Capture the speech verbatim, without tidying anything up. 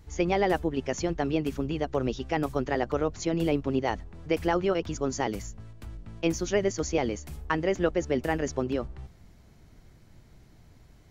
señala la publicación también difundida por Mexicano contra la Corrupción y la Impunidad, de Claudio X González. En sus redes sociales, Andrés López Beltrán respondió: